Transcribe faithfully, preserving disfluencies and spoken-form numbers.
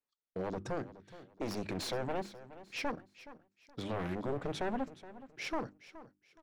all the time. Is he conservative? Sure. Is Laura Ingraham conservative? Sure.